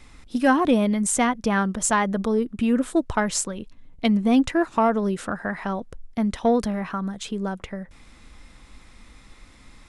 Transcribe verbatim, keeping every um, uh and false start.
He got in and sat down beside the beautiful Parsley and thanked her heartily for her help and told her how much he loved her.